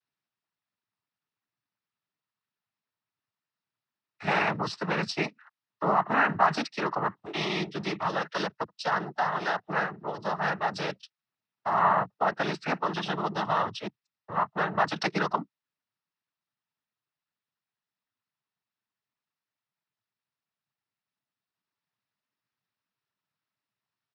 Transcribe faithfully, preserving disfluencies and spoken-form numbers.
হ্যাঁ, বুঝতে পেরেছি। তো আপনার বাজেট কিরকম? আপনি যদি ভালো একটা ল্যাপটপ চান তাহলে আপনার বলতে হয় বাজেট আ পঁয়তাল্লিশ থেকে পঞ্চাশ এর মধ্যে হওয়া উচিত। তো আপনার বাজেটটা কিরকম?